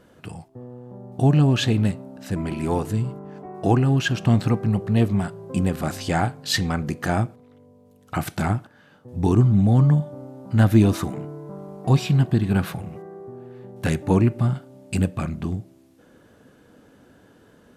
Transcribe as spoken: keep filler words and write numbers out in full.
Όλα όσα είναι θεμελιώδη, όλα όσα στο ανθρώπινο πνεύμα είναι βαθιά, σημαντικά, αυτά μπορούν μόνο να βιωθούν, όχι να περιγραφούν. Τα υπόλοιπα είναι παντού